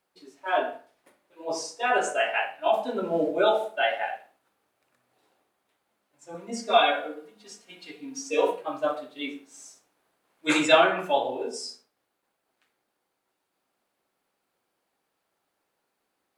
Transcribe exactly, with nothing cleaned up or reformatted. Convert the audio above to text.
had, the more status they had, and often the more wealth they had. And so when this guy, a religious teacher himself, comes up to Jesus with his own followers,